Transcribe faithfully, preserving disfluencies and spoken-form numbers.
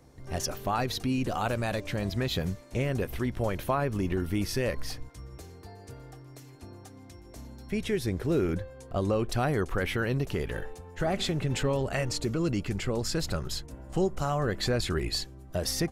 has a five-speed automatic transmission and a three point five liter V six. Features include a low tire pressure indicator, traction control and stability control systems, full power accessories, a six